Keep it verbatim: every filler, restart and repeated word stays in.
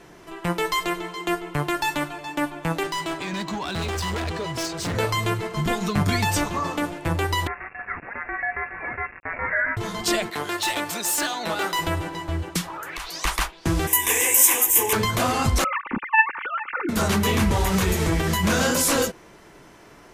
Inigo Elite Records, Golden Beat. Check, check the sound, man.